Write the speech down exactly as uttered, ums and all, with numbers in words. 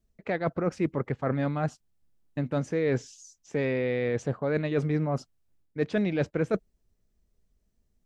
que haga proxy porque farmeo más. Entonces se, se joden ellos mismos. De hecho, ni les presta